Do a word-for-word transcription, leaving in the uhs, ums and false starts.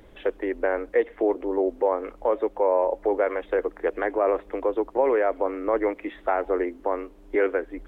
esetében egy fordulóban azok a polgármesterek, akiket megválasztunk, azok valójában nagyon kis százalékban élvezik